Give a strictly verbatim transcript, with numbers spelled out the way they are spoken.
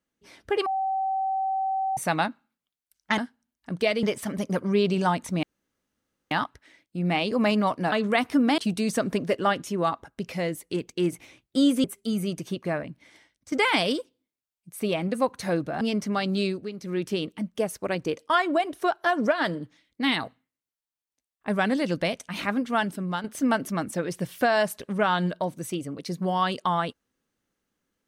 pretty much summer. And I'm getting it's something that really lights me up. You may or may not know. I recommend you do something that lights you up because it is easy. It's easy to keep going. Today, it's the end of October, into my new winter routine. And guess what I did? I went for a run. Now, I run a little bit. I haven't run for months and months and months. So it was the first run of the season, which is why I